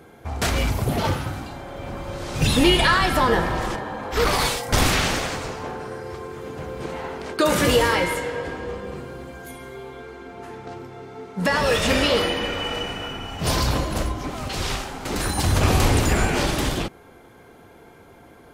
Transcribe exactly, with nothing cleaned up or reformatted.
Need eyes on him. Go for the eyes. Valor to me.